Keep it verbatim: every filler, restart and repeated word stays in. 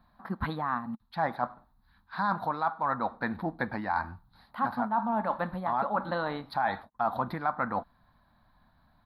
คือพยานใช่ครับห้ามคนรับมรดกเป็นผู้เป็นพยานถ้าคนรับมรดกเป็นพยานก็อดเลยใช่คนที่รับมรดก